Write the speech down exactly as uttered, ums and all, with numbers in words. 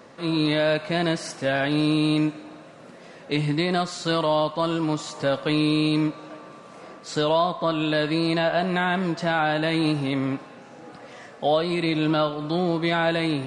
إياك نستعين اهدنا الصراط المستقيم صراط الذين أنعمت عليهم غير المغضوب عليهم